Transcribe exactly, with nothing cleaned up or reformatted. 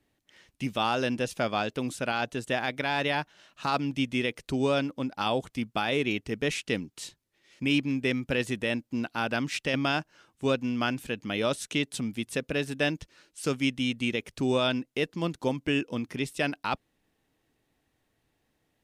Die Wahlen des Verwaltungsrates der Agraria haben die Direktoren und auch die Beiräte bestimmt. Neben dem Präsidenten Adam Stemmer wurden Manfred Majewski zum Vizepräsident sowie die Direktoren Edmund Gompel und Christian Ab